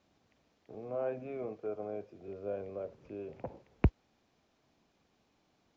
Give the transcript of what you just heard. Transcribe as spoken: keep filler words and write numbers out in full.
найди в интернете дизайн ногтей